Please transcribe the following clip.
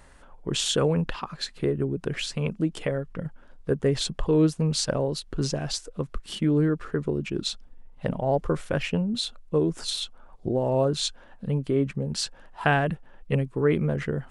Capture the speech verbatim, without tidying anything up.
were so intoxicated with their saintly character that they supposed themselves possessed of peculiar privileges, and all professions, oaths, laws, and engagements had, in a great measure,